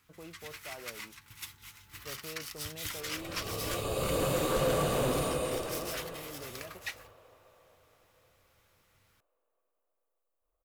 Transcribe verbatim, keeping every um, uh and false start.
कोई पोस्ट आ जाएगी, जैसे तुमने कभी